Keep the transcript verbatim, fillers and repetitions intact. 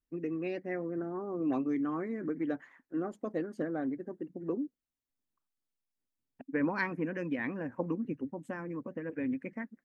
Đừng nghe theo nó mọi người nói, bởi vì là nó có thể nó sẽ là những cái thông tin không đúng. Về món ăn thì nó đơn giản là không đúng thì cũng không sao, nhưng mà có thể là về những cái khác